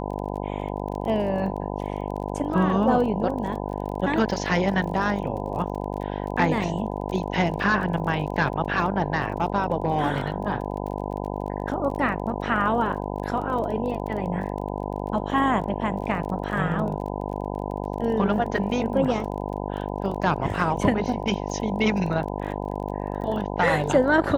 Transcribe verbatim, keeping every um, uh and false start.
เออฉันว่าเราอยู่นู่นนะแล้วเธอจะใช้อันนั้นได้หรอไอไอแทนผ้าอนามัยกาบมะพร้าวหนาๆบ้าๆบอๆเลยนั่นน่ะเขาเอากากมะพร้าวอ่ะเขาเอาไอ้นี่อะไรนะเอาผ้าไปพันกากมะพร้าวเออแล้วมันจะนิ่มก็ยัดเธอกากมะพร้าวก็ไม่ใช่นิ่มใช่นิ่มนะโอ้ยตายแล้วฉันว่า